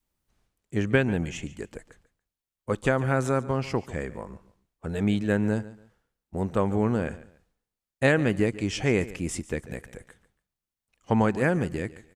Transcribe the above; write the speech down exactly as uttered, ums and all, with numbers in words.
És bennem is higgyetek. Atyám házában sok hely van. Ha nem így lenne, mondtam volna-e? Elmegyek, és helyet készítek nektek. Ha majd elmegyek,